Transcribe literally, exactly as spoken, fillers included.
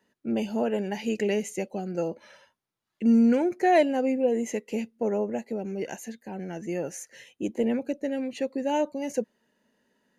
mejor en las iglesias cuando nunca en la Biblia dice que es por obras que vamos a acercarnos a Dios. Y tenemos que tener mucho cuidado con eso.